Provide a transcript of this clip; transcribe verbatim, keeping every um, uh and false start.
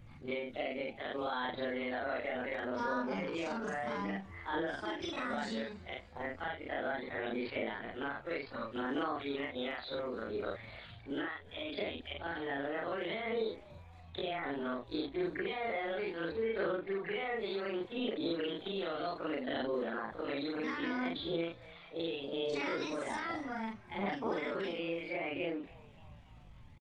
Direi che il tatuaggio di lavoro che abbiamo solo io allora fatti i tatuaggi eh, fatti i tatuaggi per la discherata, ma questo ma no in, in assoluto dico, ma è gente parla da napoletani che hanno il più grande, hanno visto lo scritto il più grande Juventino, Juventino non come bravura ma come Juventinaggine e, e c'è anche il sangue eh, appunto, quindi cioè che